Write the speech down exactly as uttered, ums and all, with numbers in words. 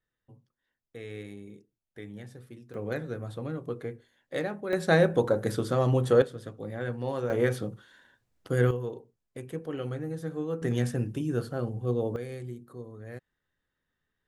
eh, tenía ese filtro verde, más o menos, porque era por esa época que se usaba mucho eso, se ponía de moda y eso. Pero es que por lo menos en ese juego tenía sentido, ¿sabes? Un juego bélico,